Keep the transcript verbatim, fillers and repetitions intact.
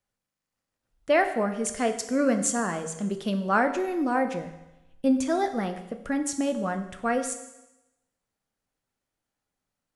Therefore his kites grew in size and became larger and larger, until at length the prince made one twice